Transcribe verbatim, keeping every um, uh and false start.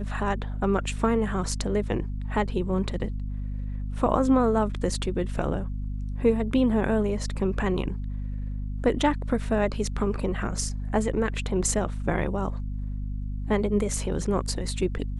have had a much finer house to live in, had he wanted it. For Ozma loved the stupid fellow, who had been her earliest companion, but Jack preferred his pumpkin house, as it matched himself very well, and in this he was not so stupid.